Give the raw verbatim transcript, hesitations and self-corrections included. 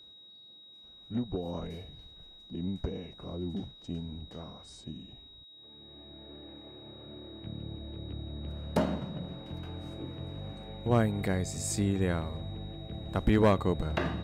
Любой limpe kalu jin kasih.我应该是死了，tapi我可不。